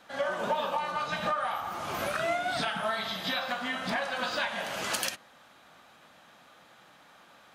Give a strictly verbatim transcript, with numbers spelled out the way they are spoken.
Separation just a few tenths of a second.